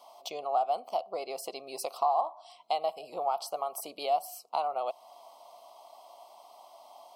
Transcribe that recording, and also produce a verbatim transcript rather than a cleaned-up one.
June eleventh at Radio City Music Hall, and I think you can watch them on C B S. I don't know what